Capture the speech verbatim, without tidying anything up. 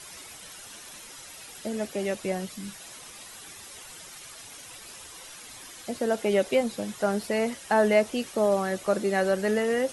Es lo que yo pienso. Eso es lo que yo pienso. Entonces hablé aquí con el coordinador del E D